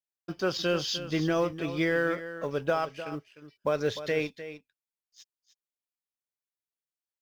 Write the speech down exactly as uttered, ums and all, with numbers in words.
parentheses denote the year of adoption by the state.